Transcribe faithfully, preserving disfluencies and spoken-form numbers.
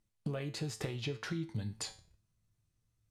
Later stage of treatment.